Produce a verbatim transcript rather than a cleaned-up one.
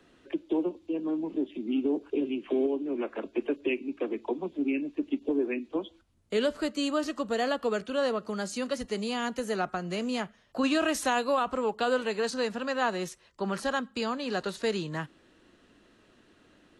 que todavía no hemos recibido el informe o la carpeta técnica de cómo serían este tipo de eventos. El objetivo es recuperar la cobertura de vacunación que se tenía antes de la pandemia, cuyo rezago ha provocado el regreso de enfermedades como el sarampión y la tosferina.